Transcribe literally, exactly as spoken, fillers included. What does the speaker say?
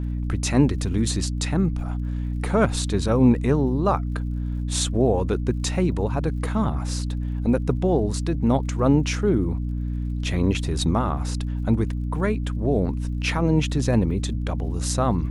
pretended to lose his temper, cursed his own ill luck, swore that the table had a cast, and that the balls did not run true, changed his mast, and with great warmth challenged his enemy to double the sum.